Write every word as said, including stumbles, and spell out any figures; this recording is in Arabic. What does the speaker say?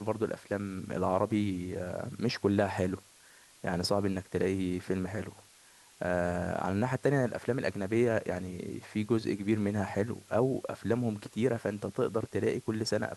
برضو الافلام العربي آه، مش كلها حلو. يعني صعب انك تلاقي فيلم حلو. آه على الناحية التانية الافلام الاجنبية يعني في جزء كبير منها حلو او افلامهم كتيرة، فانت تقدر تلاقي كل سنة